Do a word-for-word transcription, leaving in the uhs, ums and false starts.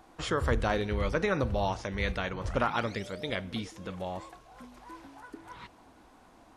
not sure if I died anywhere else. I think on the boss I may have died once, but I, I don't think so. I think I beasted the boss.